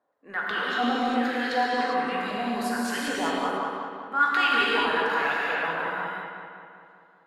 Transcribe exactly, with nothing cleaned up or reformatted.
نقل خبر کے اخراجات اور ہونے والے مسلسل اضافہ واقعی میری حالت خراب کر رہا ہے۔